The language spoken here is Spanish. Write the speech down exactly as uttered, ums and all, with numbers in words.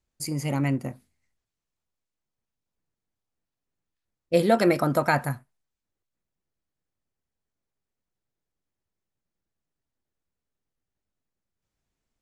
sinceramente. Es lo que me contó Cata.